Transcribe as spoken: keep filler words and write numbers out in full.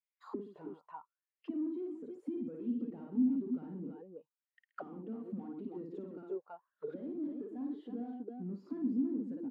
خوش تھا کہ مجھے سب سے بڑی کتابوں کی دکان میں کاؤنٹ آف مونٹی کرسٹو کا غیر اختصار شدہ نسخہ نہیں مل سکا۔